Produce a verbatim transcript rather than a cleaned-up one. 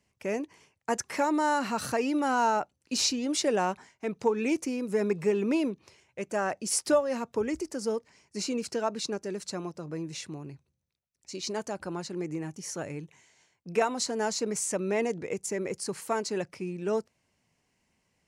כן? עד כמה החיים האישיים שלה הם פוליטיים והם מגלמים את ההיסטוריה הפוליטית הזאת, זה שהיא נפטרה בשנת אלף תשע מאות ארבעים ושמונה. שהיא שנת ההקמה של מדינת ישראל. גם השנה שמסמנת בעצם את סופן של הקהילות